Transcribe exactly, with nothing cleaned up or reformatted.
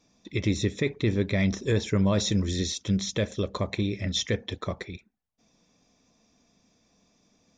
It is effective against erythromycin-resistant staphylococci and streptococcus.